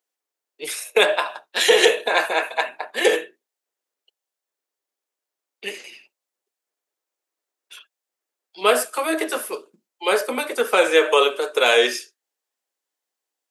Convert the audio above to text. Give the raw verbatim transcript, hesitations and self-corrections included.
Mas como é que tu, fa- mas como é que tu fazia a bola pra trás?